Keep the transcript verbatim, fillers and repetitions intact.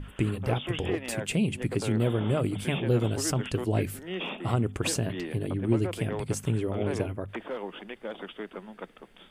being adaptable to change, because you never know. You can't live an assumptive life one hundred percent. You know, you really can't, because things are always out of our